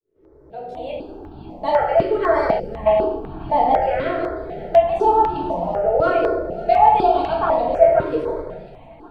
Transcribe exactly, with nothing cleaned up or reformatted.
เราคิดแต่เราไม่ได้พูดอะไรแบบนั้นแต่ตอนนี้มันไม่ใช่ความผิดของเราด้วยไม่ว่าจะยังไงก็ตามมันไม่ใช่ความผิดของ